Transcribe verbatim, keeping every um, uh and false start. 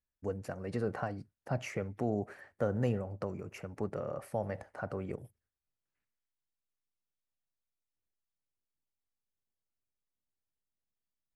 文章类，就是它它全部的内容都有，全部的 format 它都有。